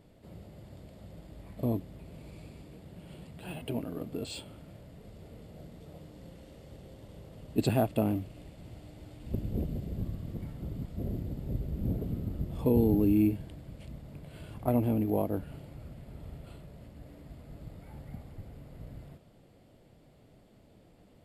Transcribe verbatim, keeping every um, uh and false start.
Oh, God, I don't want to rub this. It's a half dime. Holy, I don't have any water.